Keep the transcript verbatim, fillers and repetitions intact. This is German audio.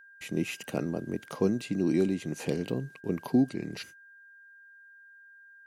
Nicht kann man mit kontinuierlichen Feldern und Kugeln